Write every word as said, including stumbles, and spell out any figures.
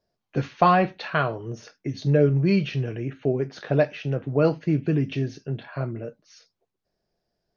The Five Towns is known regionally for its collection of wealthy villages and hamlets.